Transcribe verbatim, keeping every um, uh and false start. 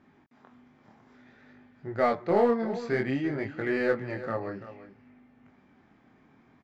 Готовим с Ириной Хлебниковой.